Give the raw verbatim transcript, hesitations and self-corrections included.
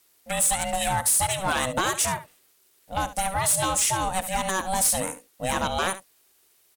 Visit New York City, Ryan Boncher. Look, there is no show if you're not listening. We have a lot